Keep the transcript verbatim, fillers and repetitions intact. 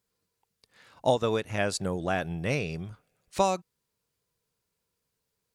Although it has no Latin name, fog